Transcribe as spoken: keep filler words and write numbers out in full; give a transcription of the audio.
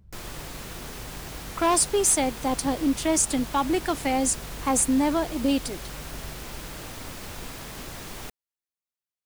Crosby said that her interest in public affairs has never abated.